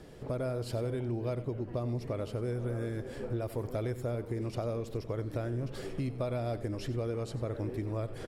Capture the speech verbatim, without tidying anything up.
Para saber el lugar que ocupamos, para saber eh, la fortaleza que nos ha dado estos cuarenta años y para que nos sirva de base para continuar.